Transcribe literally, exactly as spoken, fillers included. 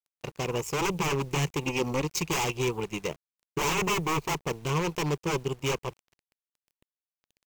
ಸರ್ಕಾರದ ಸೌಲಭ್ಯ ವಿದ್ಯಾರ್ಥಿಗಳಿಗೆ ಮರೀಚಿಕೆ ಆಗಿಯೇ ಉಳಿದಿದೆ. ಯಾವುದೇ ದೇಶ ಪ್ರಜ್ಞಾವಂತ ಮತ್ತು ಅಭಿವೃದ್ಧಿಯ